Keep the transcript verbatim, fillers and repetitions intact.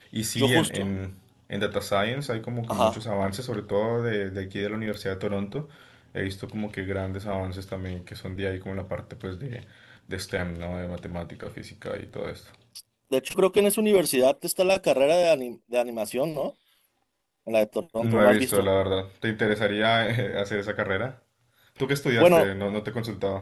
Y Yo sí, en, justo, en, en Data Science hay como que ajá, muchos avances, sobre todo de, de aquí de la Universidad de Toronto. He visto como que grandes avances también que son de ahí como la parte pues de, de STEM, ¿no? De matemática, física y todo esto. de hecho creo que en esa universidad está la carrera de, anim- de animación, ¿no? En la de Toronto, No ¿no he has visto, la visto? verdad. ¿Te interesaría eh, hacer esa carrera? ¿Tú qué Bueno, estudiaste? No, no te he consultado.